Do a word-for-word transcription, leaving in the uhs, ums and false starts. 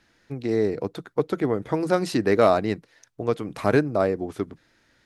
게 어떻게 어떻게 보면 평상시 내가 아닌 뭔가 좀 다른 나의 모습